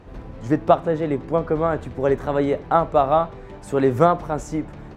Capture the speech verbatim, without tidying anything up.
Je vais te partager les points communs et tu pourras les travailler un par un sur les vingt principes